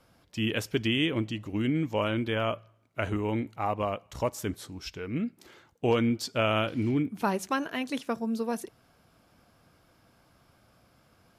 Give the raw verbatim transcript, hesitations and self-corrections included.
Die S P D und die Grünen wollen der Erhöhung aber trotzdem zustimmen. Und äh, nun weiß man eigentlich, warum sowas